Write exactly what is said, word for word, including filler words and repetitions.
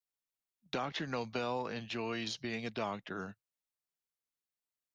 Doctor Nobel enjoys being a doctor.